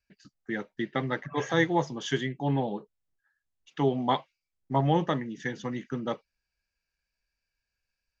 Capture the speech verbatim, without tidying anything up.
ずっとやっていたんだけど、最後はその主人公の人を、ま、守るために戦争に行くんだっ